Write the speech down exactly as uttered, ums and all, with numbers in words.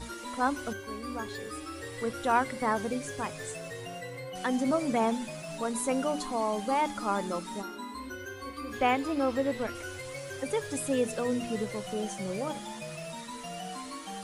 clump of green rushes with dark velvety spikes, and among them one single tall red cardinal flower, which was bending over the brook, as if to see its own beautiful face in the water.